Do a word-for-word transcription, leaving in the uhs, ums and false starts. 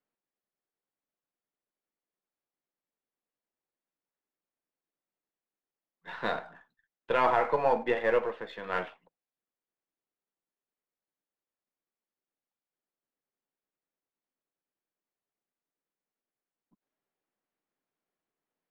Ajá. Trabajar como viajero profesional.